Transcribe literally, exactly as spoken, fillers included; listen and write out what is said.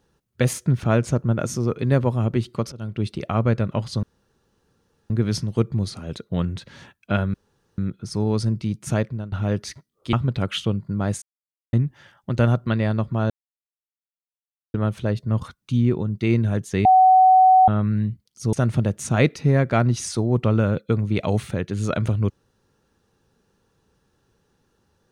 bestenfalls hat man, also so in der Woche habe ich Gott sei Dank durch die Arbeit dann auch so einen gewissen Rhythmus halt. Und ähm, so sind die Zeiten dann halt Nachmittagsstunden meist ein. Und dann hat man ja nochmal, will man vielleicht noch die und den halt sehen. Ähm, so ist dann von der Zeit her gar nicht so dolle irgendwie auffällt. Es ist einfach nur